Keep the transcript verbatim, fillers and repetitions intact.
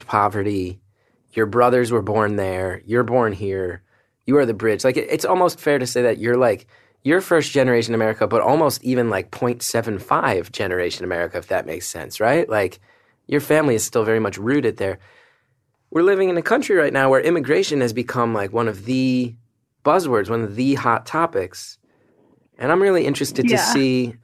poverty. Your brothers were born there. You're born here. You are the bridge. Like, it, it's almost fair to say that you're like, you're first generation America, but almost even like zero point seven five generation America, if that makes sense, right? Like, your family is still very much rooted there. We're living in a country right now where immigration has become like one of the buzzwords, one of the hot topics. And I'm really interested yeah. to see